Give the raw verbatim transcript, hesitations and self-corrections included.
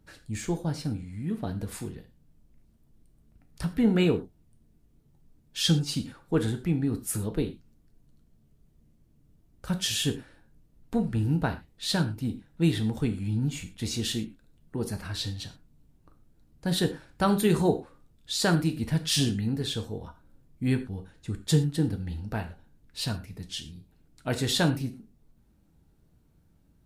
你说话像鱼丸的妇人。他并没有生气，或者是并没有责备，他只是不明白上帝为什么会允许这些事落在他身上。但是当最后上帝给他指明的时候啊，约伯就真正的明白了上帝的旨意，而且上帝